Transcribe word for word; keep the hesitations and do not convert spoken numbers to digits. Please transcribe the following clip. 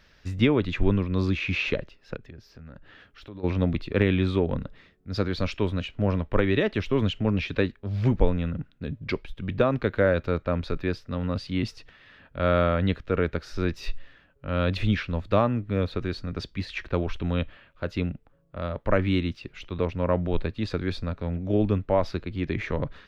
сделать и чего нужно защищать, соответственно, что должно быть реализовано. Соответственно, что значит можно проверять и что значит можно считать выполненным. Jobs to be done какая-то, там, соответственно, у нас есть э, некоторые, так сказать, э, definition of done, соответственно, это списочек того, что мы хотим э, проверить, что должно работать, и, соответственно, golden passes, какие-то еще